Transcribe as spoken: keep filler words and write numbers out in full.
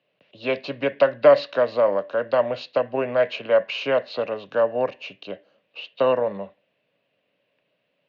Я тебе тогда сказала, когда мы с тобой начали общаться, разговорчики, в сторону.